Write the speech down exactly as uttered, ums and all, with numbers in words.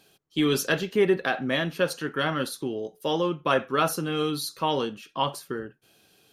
He was educated at Manchester Grammar School, followed by Brasenose College, Oxford.